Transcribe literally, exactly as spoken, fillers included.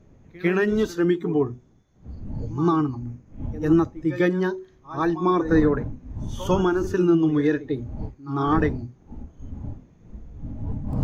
കിണഞ്ഞു ശ്രമിക്കുമ്പോൾ ഒന്നാണ് നമ്മൾ എന്ന തികഞ്ഞ ആത്മാർത്ഥതയോടെ സ്വമനസ്സിൽ നിന്നും ഉയരട്ടെ നാടെങ്ങും.